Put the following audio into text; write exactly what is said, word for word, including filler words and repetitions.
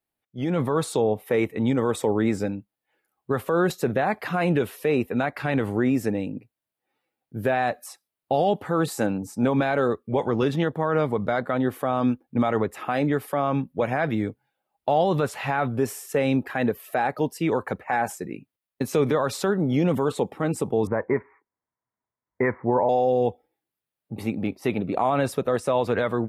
Universal faith and universal reason refers to that kind of faith and that kind of reasoning that all persons, no matter what religion you're part of, what background you're from, no matter what time you're from, what have you, all of us have this same kind of faculty or capacity. And so there are certain universal principles that if if we're all seeking to be honest with ourselves, whatever,